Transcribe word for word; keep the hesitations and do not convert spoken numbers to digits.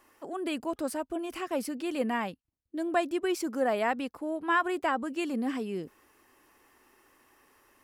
उन्दै गथ'साफोरनि थाखायसो गेलेनाय। नोंबायदि बैसोगोराया बेखौ माब्रै दाबो गेलेनो हायो?